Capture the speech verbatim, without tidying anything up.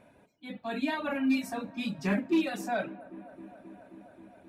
એ પર્યાવરણની સૌથી ઝડપી અસર